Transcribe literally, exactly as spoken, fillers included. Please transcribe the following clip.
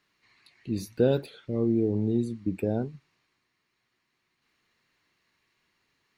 Is that how your niece began?